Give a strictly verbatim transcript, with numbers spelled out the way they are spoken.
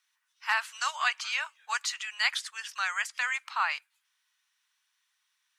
Have no idea what to do next with my Raspberry Pi.